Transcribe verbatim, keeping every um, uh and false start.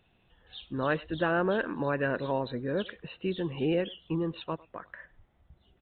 Neist de dame mei de rôze jurk stiet in hear yn in swart pak.